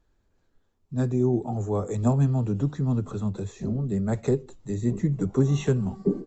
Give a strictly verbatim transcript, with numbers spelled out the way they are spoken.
Nadeo envoie énormément de documents de présentation, des maquettes, des études de positionnement.